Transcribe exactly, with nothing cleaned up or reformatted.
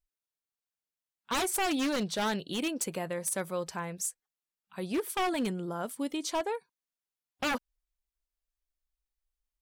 I saw you and John eating together several times. Are you falling in love with each other? Oh,